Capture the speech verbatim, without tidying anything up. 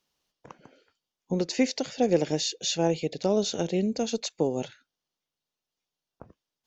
Hûndertfyftich frijwilligers soargje dat alles rint as it spoar.